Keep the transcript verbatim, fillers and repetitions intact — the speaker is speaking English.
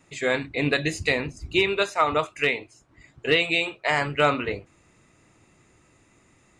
In the distance came the sound of trains, ringing and rumbling.